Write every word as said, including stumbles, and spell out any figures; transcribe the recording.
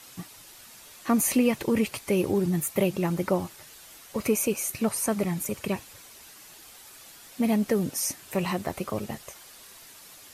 Han slet och ryckte i ormens dreglande gap och till sist lossade den sitt grepp. Med en duns föll Hedda till golvet.